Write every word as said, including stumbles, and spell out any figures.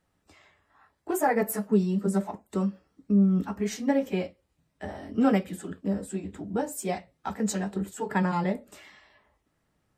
Questa ragazza qui cosa ha fatto? Mm, a prescindere che eh, non è più sul, eh, su YouTube, si è, ha cancellato il suo canale,